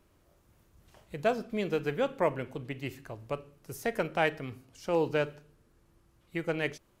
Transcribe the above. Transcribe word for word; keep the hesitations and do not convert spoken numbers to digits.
It doesn't mean that the word problem could be difficult, but the second item shows that you can actually